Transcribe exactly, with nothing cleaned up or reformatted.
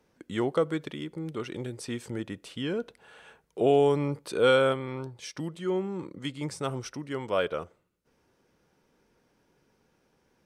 Yoga betrieben, du hast intensiv meditiert. Und ähm, Studium, wie ging es nach dem Studium weiter?